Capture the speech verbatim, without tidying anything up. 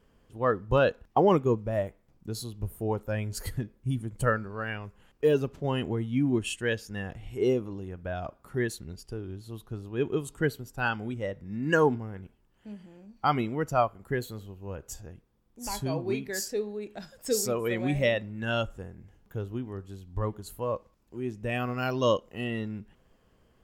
work. But I want to go back. This was before things could even turn around. There's a point where you were stressing out heavily about Christmas too. This was because it, it was Christmas time and we had no money. Mm-hmm. I mean, we're talking Christmas was what, like a week weeks? or two, week, uh, two so, weeks. So and we had nothing because we were just broke as fuck. We was down on our luck, and